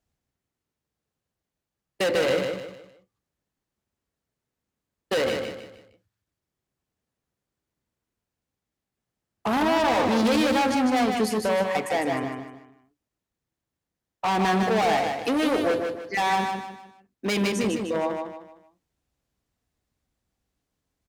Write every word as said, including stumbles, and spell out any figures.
对对对。哦，你爷爷到现在就是都还在吗？哦，难怪，因为我家没没事你说。